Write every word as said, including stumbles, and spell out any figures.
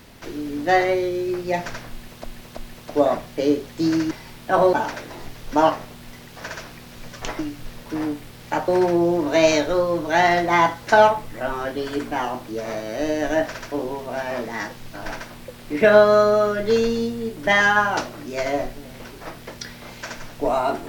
Veille, quoi petit, bon, ouvre et rouvre la porte, jolie barbière, ouvre la porte, jolie barbière, quoi